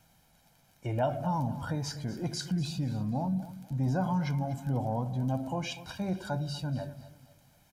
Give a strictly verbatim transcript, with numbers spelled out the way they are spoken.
Elle a peint presque exclusivement des arrangements floraux d'une approche très traditionnelle.